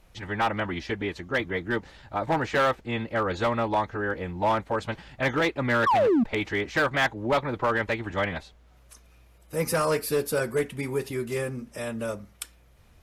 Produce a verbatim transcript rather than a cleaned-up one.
If you're not a member, you should be. It's a great, great group. Uh, former sheriff in Arizona, long career in law enforcement, and a great American patriot. Sheriff Mack, welcome to the program. Thank you for joining us. Thanks, Alex. It's uh, great to be with you again. And uh,